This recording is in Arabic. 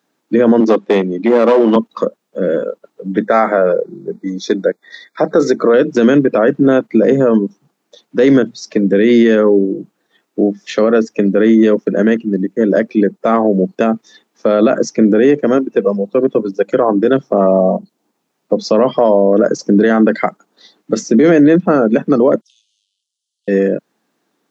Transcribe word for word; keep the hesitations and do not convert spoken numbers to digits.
ليها منظر تاني، ليها رونق آه، بتاعها اللي بيشدك. حتى الذكريات زمان بتاعتنا تلاقيها دايما في اسكندرية و... وفي شوارع اسكندرية وفي الأماكن اللي فيها الأكل بتاعهم وبتاع. فلا اسكندرية كمان بتبقى مرتبطة بالذاكرة عندنا. ف... فبصراحة لا، اسكندرية عندك حق. بس بما إن احنا اللي احنا الوقت